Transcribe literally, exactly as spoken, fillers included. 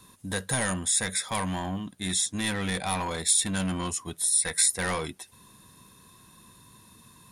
The term sex hormone is nearly always synonymous with sex steroid.